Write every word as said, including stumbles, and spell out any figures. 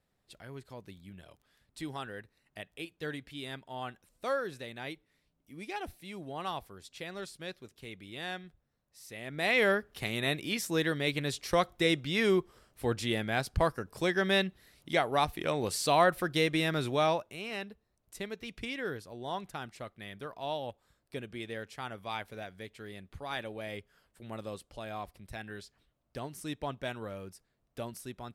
I always call it the you know, two hundred at eight thirty p.m. on Thursday night. We got a few one-offers. Chandler Smith with K B M. Sam Mayer, K and N East leader, making his truck debut for G M S. Parker Kligerman. You got Rafael Lassard for K B M as well. And Timothy Peters, a longtime truck name. They're all going to be there trying to vie for that victory and pry it away from one of those playoff contenders. Don't sleep on Ben Rhodes. Don't sleep on